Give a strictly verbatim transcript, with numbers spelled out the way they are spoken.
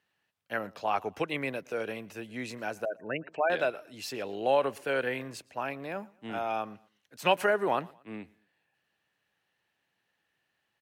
Aaron Clark, or putting him in at thirteen to use him as that link player yeah. that you see a lot of thirteens playing now. Mm. Um, it's not for everyone. Mm.